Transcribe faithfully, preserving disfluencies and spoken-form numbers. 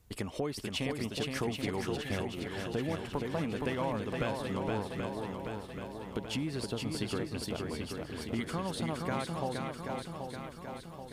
They can hoist the championship trophy over their head. They want to proclaim that they are the best in the world. But Jesus doesn't see greatness that way. The eternal Son of God calls